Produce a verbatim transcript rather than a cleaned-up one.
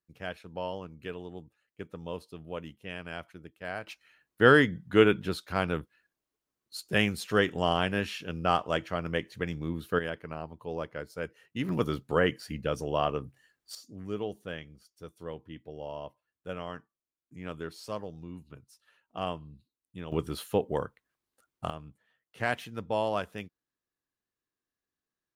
and catch the ball and get a little, get the most of what he can after the catch. Very good at just kind of staying straight line-ish and not like trying to make too many moves. Very economical. Like I said, even with his breaks, he does a lot of little things to throw people off that aren't, you know, they're subtle movements, um, you know, with his footwork. Um, catching the ball, I think